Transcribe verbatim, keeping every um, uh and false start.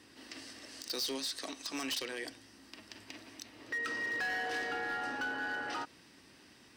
Das sowas kann, kann man nicht tolerieren.